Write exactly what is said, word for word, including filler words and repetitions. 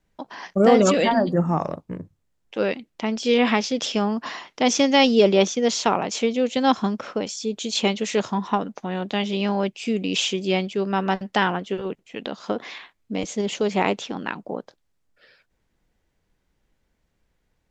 朋友但就聊开了就好了。嗯，对，但其实还是挺，但现在也联系的少了，其实就真的很可惜。之前就是很好的朋友，但是因为距离时间就慢慢淡了，就觉得很，每次说起来还挺难过的。